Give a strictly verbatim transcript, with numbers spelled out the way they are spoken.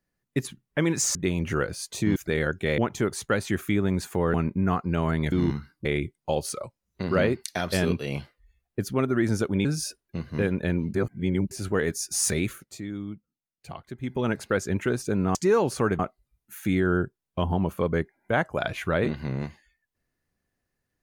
It's, I mean, it's dangerous to, if they are gay, want to express your feelings for one not knowing if mm. gay also, mm-hmm. right? Absolutely. And it's one of the reasons that we need this, mm-hmm. and, and this is where it's safe to talk to people and express interest and not still sort of not fear a homophobic backlash, right? Mm-hmm.